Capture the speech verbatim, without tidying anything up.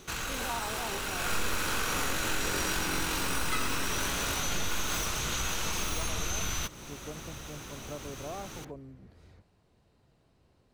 Que cuentan con contrato de trabajo, con